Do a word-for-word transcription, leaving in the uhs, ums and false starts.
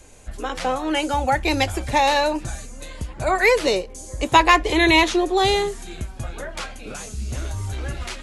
My phone ain't gonna work in Mexico. Or is it? If I got the international plan?